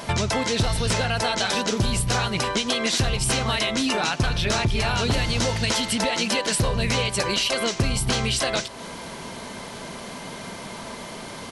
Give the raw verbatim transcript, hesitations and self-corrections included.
Мой путь лежал сквозь города, даже другие страны. Мне не мешали все моря мира, а также океан. Но я не мог найти тебя нигде, ты словно ветер. Исчезла ты с ней, мечта как...